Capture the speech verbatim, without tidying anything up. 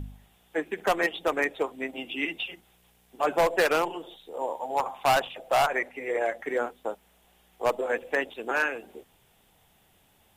Especificamente também sobre meningite, nós alteramos uma faixa etária, que é a criança, o adolescente, né,